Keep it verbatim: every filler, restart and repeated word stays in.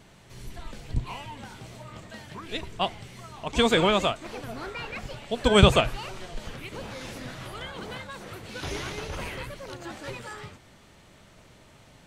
え、あ、あ、気のせい、ごめんなさい。ほんとごめんなさい。